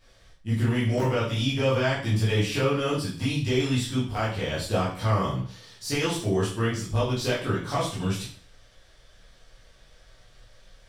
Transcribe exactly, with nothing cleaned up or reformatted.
You can read more about the eGov Act in today's show notes at the daily scoop podcast dot com. Salesforce brings the public sector and customers together.